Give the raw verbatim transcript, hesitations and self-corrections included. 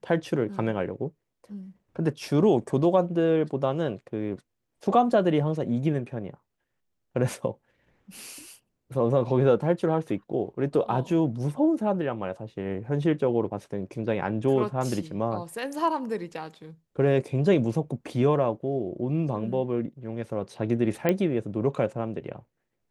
탈출을 음, 감행하려고. 음. 근데 주로 교도관들보다는 그 수감자들이 항상 이기는 편이야. 그래서 그래서 우선 거기서 탈출할 수 있고, 우리 또 어, 아주 무서운 사람들이란 말이야. 사실 현실적으로 봤을 때는 굉장히 안 좋은 그렇지. 사람들이지만 어, 센 사람들이지 아주. 그래 굉장히 무섭고 비열하고 온 음, 방법을 이용해서 자기들이 살기 위해서 노력할 사람들이야.